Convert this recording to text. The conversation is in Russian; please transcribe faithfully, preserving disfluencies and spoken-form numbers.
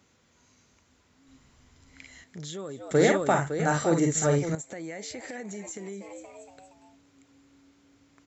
джой пеппа находит своих настоящих родителей